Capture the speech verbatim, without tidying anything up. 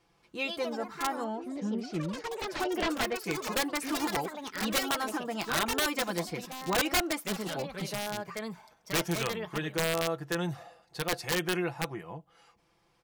일 등급 한우, 등심, 천 그램 받으실 주간 베스트 후보, 이백만 원 상당의 안마의자 받으실 월간 베스트 후보. 그러니까 그때는 제가 제대를 그러니까 그때는 제가 제대를 하고요.